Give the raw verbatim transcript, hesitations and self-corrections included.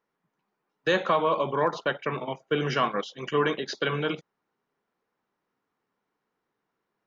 They cover a broad spectrum of film genres, including experimental